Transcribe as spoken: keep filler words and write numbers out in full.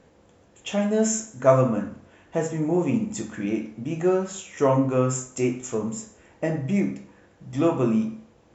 China's government has been moving to create bigger stronger state firms and build globally